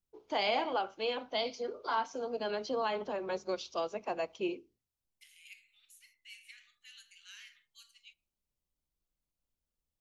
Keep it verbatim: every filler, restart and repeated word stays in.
Nutella vem até de lá, se não me engano, é de lá, então é mais gostosa que a daqui.